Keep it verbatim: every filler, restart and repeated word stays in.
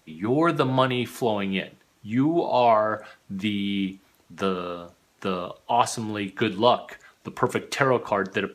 You're the money flowing in. You are the, the, the awesomely good luck, the perfect tarot card that